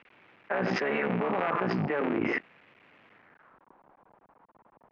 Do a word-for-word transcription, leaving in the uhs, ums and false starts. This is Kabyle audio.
Ass-a yewweḍ ɣer tesdawit.